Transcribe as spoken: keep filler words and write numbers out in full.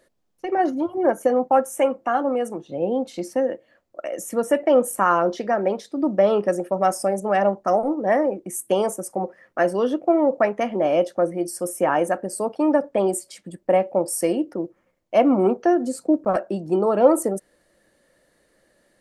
Você imagina, você não pode sentar no mesmo. Gente, isso é- é, se você pensar, antigamente tudo bem que as informações não eram tão, né, extensas como, mas hoje com, com a internet, com as redes sociais, a pessoa que ainda tem esse tipo de preconceito é muita, desculpa, ignorância.